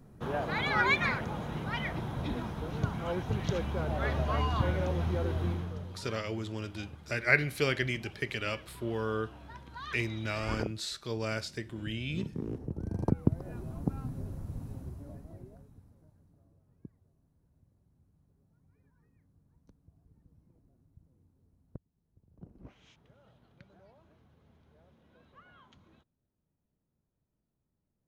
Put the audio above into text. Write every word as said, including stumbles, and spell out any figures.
Yeah. I said I always wanted to. I, I didn't feel like I needed to pick it up for a non-Scholastic read.